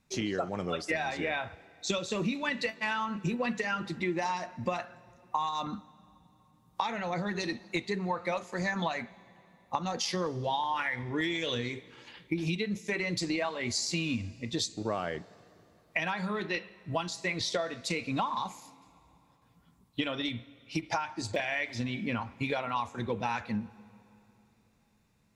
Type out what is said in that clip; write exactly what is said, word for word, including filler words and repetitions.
or one of those like, things. Yeah, yeah. So so he went down. He went down to do that, but um, I don't know. I heard that it, it didn't work out for him. Like, I'm not sure why. Really, he he didn't fit into the L A scene. It just right. And I heard that once things started taking off, you know, that he he packed his bags and he you know he got an offer to go back and